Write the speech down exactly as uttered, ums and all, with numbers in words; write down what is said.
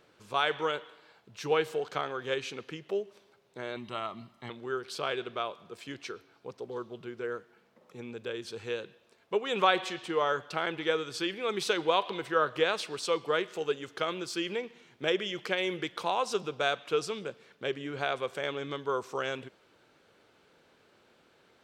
vibrant, joyful congregation of people, and um, and we're excited about the future, what the Lord will do there in the days ahead. But we invite you to our time together this evening. Let me say welcome if you're our guest. We're so grateful that you've come this evening. Maybe you came because of the baptism, but maybe you have a family member or friend